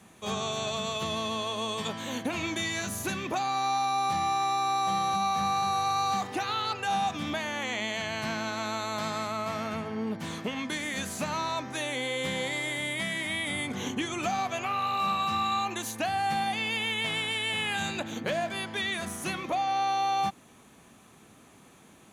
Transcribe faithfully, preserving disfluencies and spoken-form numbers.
of be a simple kind of man, be something you love and understand, baby, be a simple